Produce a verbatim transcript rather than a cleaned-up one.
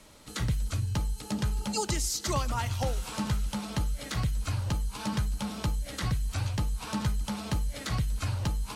You destroy my hope.